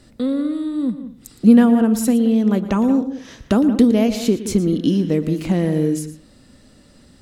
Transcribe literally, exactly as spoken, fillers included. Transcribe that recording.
Mm, you know what I'm saying? Like, don't, don't do that shit to me either, because